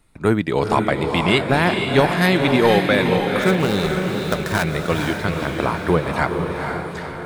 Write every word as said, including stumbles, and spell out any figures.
ด้วยวิดีโอต่อไปในปีนี้และยกให้วิดีโอเป็นเครื่องมือสำคัญในกลยุทธ์ทางการตลาดด้วยนะครับ